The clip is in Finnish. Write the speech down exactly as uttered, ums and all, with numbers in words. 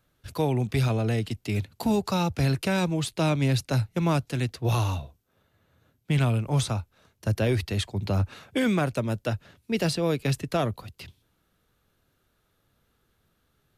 koulun pihalla leikittiin, kuka pelkää mustaa miestä, ja mä ajattelin, että vau, minä olen osa tätä yhteiskuntaa, ymmärtämättä, mitä se oikeasti tarkoitti.